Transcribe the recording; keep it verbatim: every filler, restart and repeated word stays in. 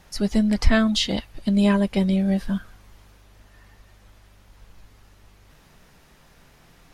is within the township in the Allegheny River.